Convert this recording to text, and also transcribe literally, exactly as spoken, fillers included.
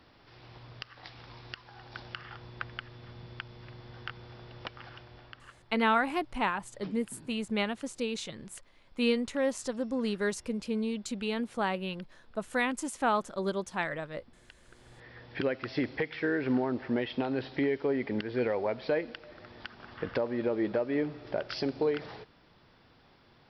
An hour had passed amidst these manifestations. The interest of the believers continued to be unflagging, but Francis felt a little tired of it. If you'd like to see pictures and more information on this vehicle, you can visit our website at w w w dot simply